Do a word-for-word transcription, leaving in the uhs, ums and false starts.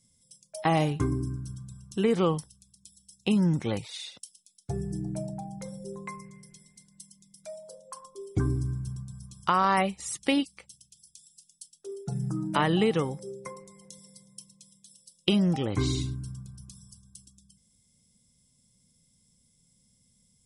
A little English. I speak a little English.